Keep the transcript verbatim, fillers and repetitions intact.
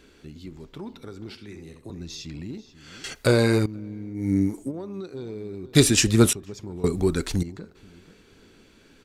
Его труд «Размышления о насилии», он тысяча девятьсот восьмого года книга,